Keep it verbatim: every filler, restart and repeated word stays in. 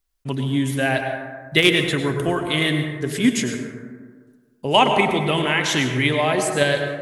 able to use that data to report in the future. A lot of people don't actually realize that